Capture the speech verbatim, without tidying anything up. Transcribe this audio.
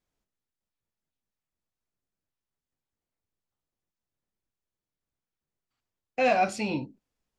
É, assim,